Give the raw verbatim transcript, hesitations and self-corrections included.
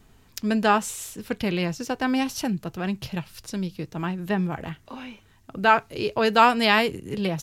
Men da forteller Jesus at ja, men jeg kjente at det var en kraft som gikk ut av meg. Hvem var det? Oi. Og da, og da når jeg leser